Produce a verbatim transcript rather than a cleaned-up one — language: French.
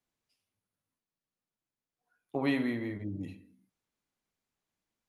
Oui, oui, oui, oui, oui.